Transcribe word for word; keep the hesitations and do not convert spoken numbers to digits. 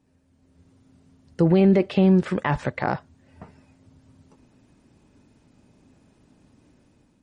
The wind that came from Africa.